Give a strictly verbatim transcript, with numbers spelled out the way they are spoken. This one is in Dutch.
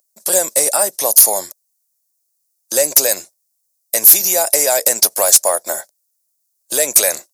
Prem A I-platform. Lenklen, NVIDIA A I Enterprise Partner. Lenklen,